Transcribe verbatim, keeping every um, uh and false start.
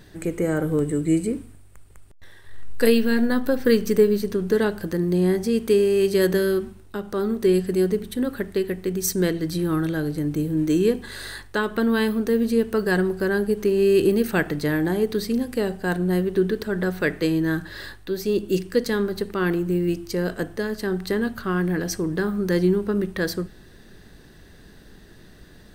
के तैयार हो जूगी जी। कई बार ना आप फ्रिज दे विच दुध रख दिंने आ जी, ते जद ਆਪਾਂ ਉਹਨੂੰ ਦੇਖਦੇ ਉਹਦੇ ਵਿੱਚੋਂ ਨਾ ਖੱਟੇ ਖੱਟੇ ਦੀ ਸਮੈਲ ਜੀ ਆਉਣ ਲੱਗ ਜਾਂਦੀ ਹੁੰਦੀ ਹੈ, ਤਾਂ ਆਪਾਂ ਨੂੰ ਐ ਹੁੰਦਾ ਵੀ ਜੇ ਆਪਾਂ ਗਰਮ ਕਰਾਂਗੇ ਤੇ ਇਹਨੇ ਫਟ ਜਾਣਾ। ਇਹ ਤੁਸੀਂ ਨਾ ਕਿਆ ਕਰਨਾ ਹੈ ਵੀ ਦੁੱਧ ਤੁਹਾਡਾ ਫਟੇ ਨਾ, ਤੁਸੀਂ ਇੱਕ ਚਮਚ ਪਾਣੀ ਦੇ ਵਿੱਚ ਅੱਧਾ ਚਮਚਾ ਨਾ ਖਾਣ ਵਾਲਾ ਸੋਡਾ ਹੁੰਦਾ ਜਿਹਨੂੰ ਆਪਾਂ ਮਿੱਠਾ ਸੋਡਾ